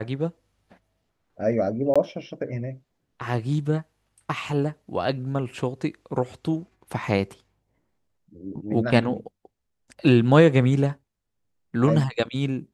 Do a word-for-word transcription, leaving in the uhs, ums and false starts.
عجيبة. ايوه عجيبه، اشهر شاطئ هناك. عجيبة أحلى وأجمل شاطئ رحته في حياتي. من ناحيه وكانوا ايه؟ المياه جميلة، لونها ايوه. جميل.